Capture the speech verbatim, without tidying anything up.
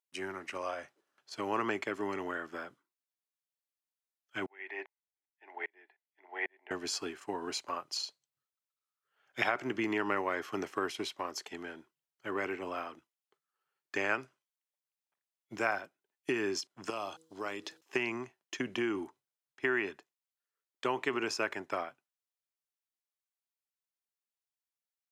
June or July. So I want to make everyone aware of that. I waited and waited and waited nervously for a response. I happened to be near my wife when the first response came in. I read it aloud. Dan, that is the right thing to do. Period. Don't give it a second thought.